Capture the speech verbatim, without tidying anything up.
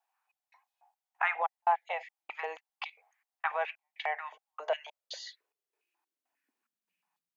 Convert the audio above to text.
I wonder if we will get, ever get rid of all the names.